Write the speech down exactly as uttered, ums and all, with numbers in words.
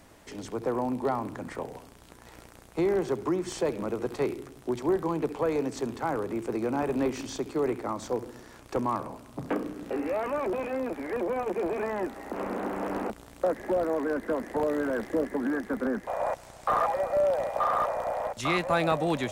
with their own ground control. Here's a brief segment of the tape, which we're going to play in its entirety for the United Nations Security Council tomorrow.